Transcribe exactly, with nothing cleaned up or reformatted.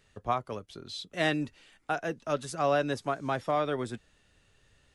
apocalypses. And uh, I'll just I'll end this. My my father was a